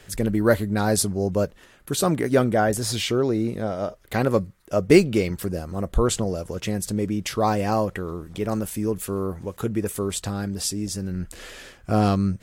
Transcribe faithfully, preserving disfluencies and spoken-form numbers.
it's going to be recognizable. But for some young guys, this is surely uh, kind of a, a big game for them on a personal level, a chance to maybe try out or get on the field for what could be the first time this season. And um,